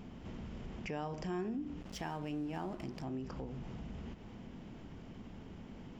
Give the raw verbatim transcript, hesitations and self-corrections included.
Joel Tan, Chow Wing Yeow, and Tommy Koh.